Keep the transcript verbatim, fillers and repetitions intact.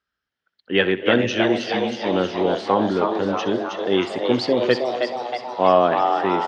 Il y avait plein de jeux aussi, on a joué ensemble, plein de jeux et c'est comme si en fait ouais, ouais, c'est